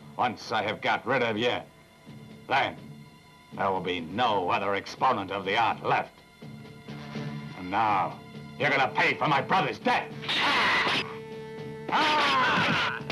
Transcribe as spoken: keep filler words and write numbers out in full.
Once I have got rid of you, then there will be no other exponent of the art left. And now, you're gonna pay for my brother's death. Ah! Ah!